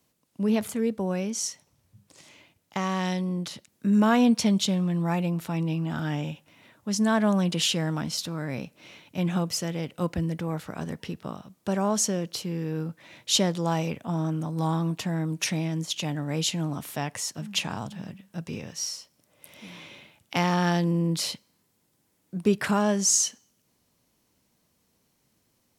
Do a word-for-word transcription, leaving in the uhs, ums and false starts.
we have three boys. And my intention when writing Finding Nye was not only to share my story in hopes that it opened the door for other people, but also to shed light on the long-term transgenerational effects of childhood abuse. Mm. And because